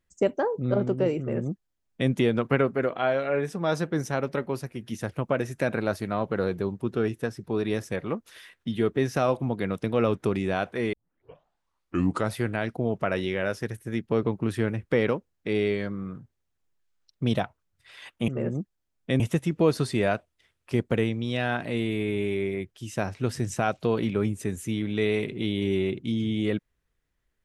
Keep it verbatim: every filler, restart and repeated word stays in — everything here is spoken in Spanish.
¿cierto? ¿O tú qué dices? Ujú. Entiendo, pero, pero a- a eso me hace pensar otra cosa que quizás no parece tan relacionado, pero desde un punto de vista sí podría serlo. Y yo he pensado como que no tengo la autoridad eh, educacional como para llegar a hacer este tipo de conclusiones, pero em, mira. Dices, En este tipo de sociedad que premia eh, quizás lo sensato y lo insensible eh, y el